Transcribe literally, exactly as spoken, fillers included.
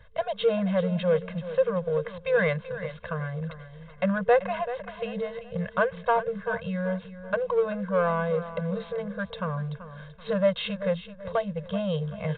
Emma Jane had enjoyed considerable experience of this kind, and Rebecca had succeeded in unstopping her ears, ungluing her eyes, and loosening her tongue, so that she could play the game, as